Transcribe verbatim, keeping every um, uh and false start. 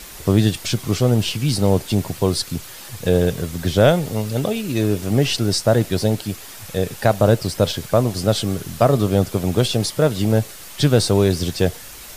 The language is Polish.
powiedzieć, przypruszonym siwizną odcinku Polski w grze. No i w myśl starej piosenki kabaretu starszych panów z naszym bardzo wyjątkowym gościem sprawdzimy, czy wesołe jest życie